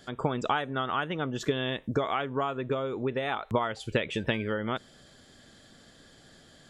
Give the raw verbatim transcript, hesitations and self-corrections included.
And coins, I have none. I think I'm just gonna go. I'd rather go without virus protection. Thank you very much.